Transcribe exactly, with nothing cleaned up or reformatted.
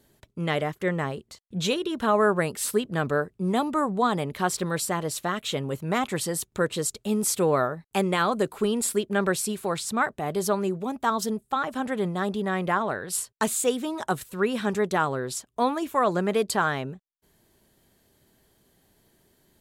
Night after night, J D Power ranks Sleep Number number one in customer satisfaction with mattresses purchased in-store. And now the Queen Sleep Number C four Smart Bed is only one thousand five hundred ninety-nine dollars, a saving of three hundred dollars, only for a limited time.